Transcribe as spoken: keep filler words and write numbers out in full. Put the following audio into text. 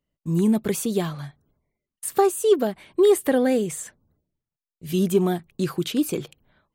Нина просияла. «Спасибо, мистер Лейс!» Видимо, их учитель